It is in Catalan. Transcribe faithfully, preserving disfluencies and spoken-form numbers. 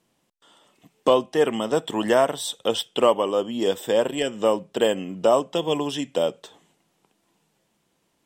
Pel terme de Trullars es troba la via fèrria del tren d'alta velocitat.